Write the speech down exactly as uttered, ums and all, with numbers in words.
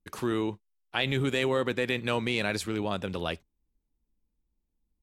the crew. I knew who they were, but they didn't know me, and I just really wanted them to like me.